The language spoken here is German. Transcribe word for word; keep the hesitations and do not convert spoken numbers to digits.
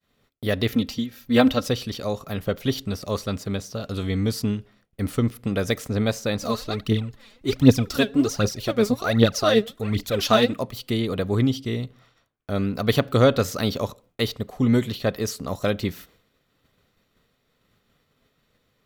Ja, definitiv. Wir haben tatsächlich auch ein verpflichtendes Auslandssemester. Also wir müssen im fünften oder sechsten Semester ins Ausland gehen. Ich bin jetzt im dritten, das heißt, ich habe jetzt noch ein Jahr Zeit, um mich zu entscheiden, ob ich gehe oder wohin ich gehe. Ähm, aber ich habe gehört, dass es eigentlich auch echt eine coole Möglichkeit ist und auch relativ